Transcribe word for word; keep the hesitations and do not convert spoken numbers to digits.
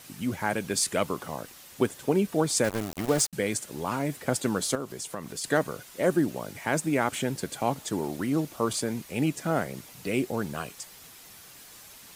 you had a Discover card. With twenty-four seven U S-based live customer service from Discover, everyone has the option to talk to a real person anytime, day or night.